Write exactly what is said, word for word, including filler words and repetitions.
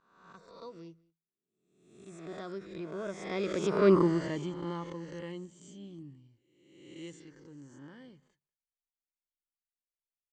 Из бытовых приборов стали потихоньку выходить на пол гарантийные. Если кто не знает,